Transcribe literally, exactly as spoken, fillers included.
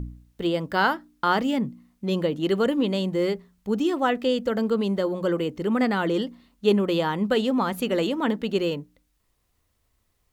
பிரியங்கா, ஆர்யன், நீங்கள் இருவரும் இணைந்து புதிய வாழ்க்கையைத் தொடங்கும் இந்த உங்களுடைய திருமண நாளில் என்னுடைய அன்பையும் ஆசிகளையும் அனுப்புகிறேன்.